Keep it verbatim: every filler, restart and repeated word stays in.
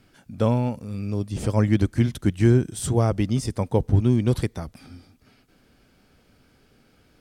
dans nos différents lieux de culte. Que Dieu soit béni, c'est encore pour nous une autre étape.